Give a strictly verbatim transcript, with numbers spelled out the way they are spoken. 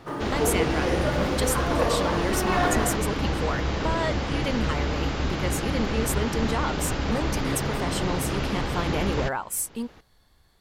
I'm Sandra. Just the professional your small business was looking for. But you didn't hire me because you didn't use LinkedIn Jobs. LinkedIn has professionals you can't find anywhere else. In